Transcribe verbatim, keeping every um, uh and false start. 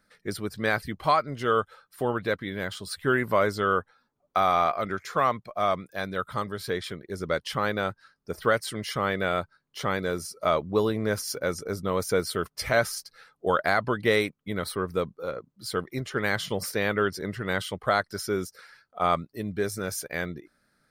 is with Matthew Pottinger, former Deputy National Security Advisor uh, under Trump, um, and their conversation is about China, the threats from China, China's uh, willingness, as as Noah says, sort of test or abrogate, you know, sort of the uh, sort of international standards, international practices um, in business and